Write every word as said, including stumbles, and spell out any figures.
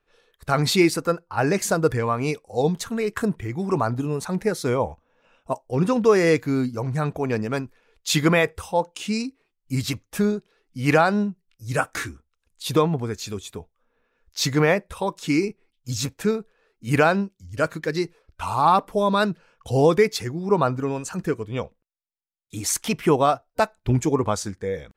당시에 있었던 알렉산더 대왕이 엄청나게 큰 대국으로 만들어 놓은 상태였어요. 어, 어느 정도의 그 영향권이었냐면 지금의 터키, 이집트, 이란, 이라크. 지도 한번 보세요. 지도 지도. 지금의 터키, 이집트, 이란, 이라크까지 다 포함한 거대 제국으로 만들어 놓은 상태였거든요. 이 스키피오가 딱 동쪽으로 봤을 때